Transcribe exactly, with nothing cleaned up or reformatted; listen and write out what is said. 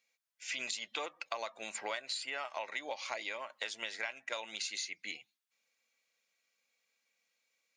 Fins i tot a la confluència, el riu Ohio és més gran que el Mississipí.